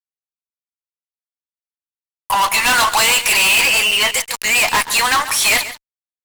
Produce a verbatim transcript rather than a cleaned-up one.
Como que uno no puede creer el nivel de estupidez. Aquí una mujer